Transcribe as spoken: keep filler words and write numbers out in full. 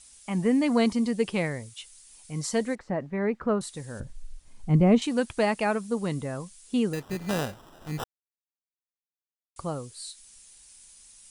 And then they went into the carriage, and Cedric sat very close to her, and as she looked back out of the window, he looked at her, and close.